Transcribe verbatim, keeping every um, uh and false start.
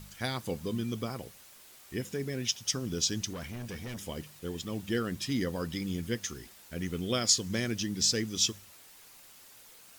half of them in the battle. If they managed to turn this into a hand-to-hand fight, there was no guarantee of Ardenian victory, and even less of managing to save the...